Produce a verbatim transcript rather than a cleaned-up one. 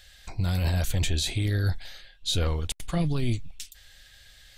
nine and a half inches here. So it's probably